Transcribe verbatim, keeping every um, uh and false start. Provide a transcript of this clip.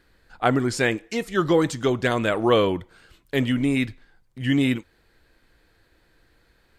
I'm really saying if you're going to go down that road and you need you need